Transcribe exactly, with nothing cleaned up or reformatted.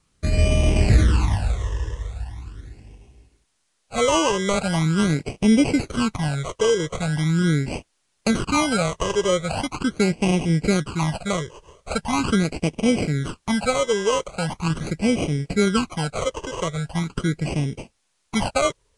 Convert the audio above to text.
Hello, Motherland News, and this is Keytime's Daily Trending News. Australia added over sixty-four thousand jobs last month, surpassing expectations and driving workforce participation to a record sixty-seven point two percent. Despite